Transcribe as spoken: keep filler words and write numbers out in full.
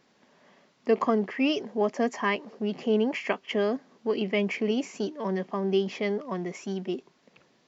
the concrete watertight retaining structure will eventually sit on a foundation on the seabed